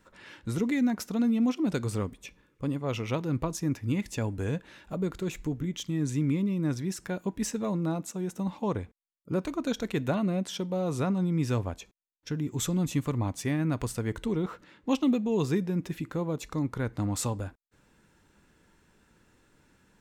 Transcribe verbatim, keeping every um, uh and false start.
Z drugiej jednak strony nie możemy tego zrobić, ponieważ żaden pacjent nie chciałby, aby ktoś publicznie z imienia i nazwiska opisywał, na co jest on chory. Dlatego też takie dane trzeba zanonimizować, czyli usunąć informacje, na podstawie których można by było zidentyfikować konkretną osobę.